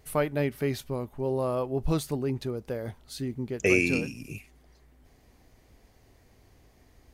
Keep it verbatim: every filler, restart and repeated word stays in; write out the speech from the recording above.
Fight Night Facebook. We'll uh, we'll post the link to it there so you can get right hey. to it.